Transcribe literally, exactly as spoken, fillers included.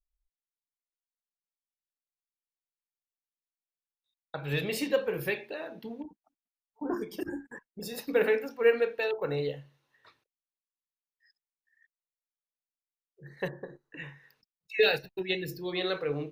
Ah, pues es mi cita perfecta. Tú, mi cita perfecta es ponerme pedo con ella. Sí, estuvo bien, estuvo bien la pregunta.